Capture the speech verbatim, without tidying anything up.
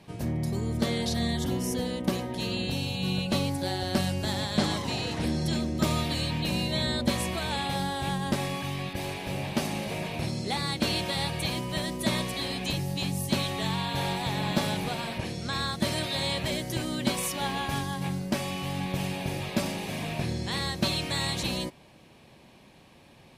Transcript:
Trouverai-je un jour celui qui guidera ma vie tout pour une lueur d'espoir? La liberté peut être difficile à avoir, marre de rêver tous les soirs, à m'imaginer.